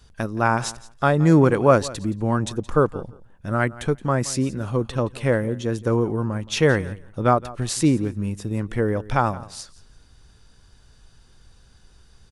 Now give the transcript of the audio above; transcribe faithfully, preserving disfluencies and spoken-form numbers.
At last I knew what it was to be born to the purple, and I took my seat in the hotel carriage as though it were my chariot, about to proceed with me to the imperial palace.